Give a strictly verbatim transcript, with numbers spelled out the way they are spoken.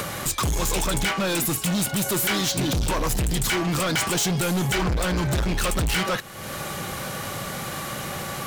Was auch ein Gegner ist, dass du es bist, das sehe ich nicht. Ballerst dir die Drogen rein, sprech in deine Wohnung ein und während grad ein Kita